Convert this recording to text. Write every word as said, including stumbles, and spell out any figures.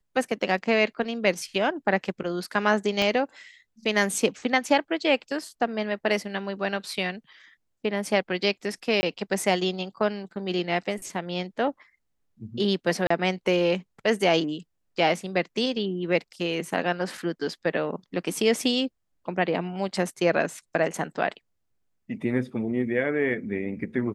pues que tenga que ver con inversión para que produzca más dinero. Financi- financiar proyectos también me parece una muy buena opción. Financiar proyectos que, que pues se alineen con, con mi línea de pensamiento Ujú. y pues obviamente pues de ahí ya es invertir y ver que salgan los frutos, pero lo que sí o sí compraría muchas tierras para el santuario. ¿Y tienes como una idea de, de en qué te